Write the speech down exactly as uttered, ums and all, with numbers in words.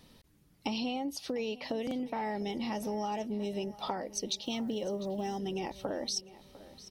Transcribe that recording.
A hands-free coded environment has a lot of moving parts, which can be overwhelming at first.